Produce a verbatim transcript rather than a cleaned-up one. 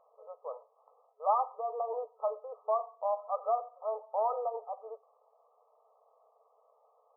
This is one. Last deadline is thirty-first of August and online application